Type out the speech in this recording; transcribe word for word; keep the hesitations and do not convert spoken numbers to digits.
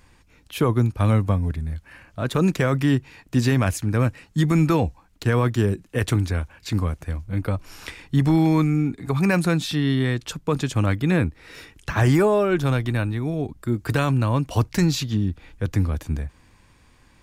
추억은 방울방울이네요. 아, 전 개화기 디제이 맞습니다만 이분도 개화기의 애청자신 것 같아요. 그러니까 이분 황남선 씨의 첫 번째 전화기는 다이얼 전화기는 아니고 그, 그 다음 나온 버튼식이었던 것 같은데